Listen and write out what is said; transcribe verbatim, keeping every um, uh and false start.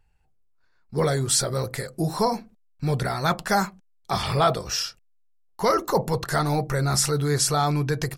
Volajú sa Veľké ucho, Modrá labka a Hladoš. Koľko potkanov prenasleduje slávnu detektívku